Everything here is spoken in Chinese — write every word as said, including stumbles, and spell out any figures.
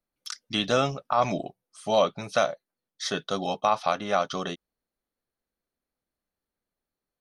里登阿姆福尔根塞是德国巴伐利亚州的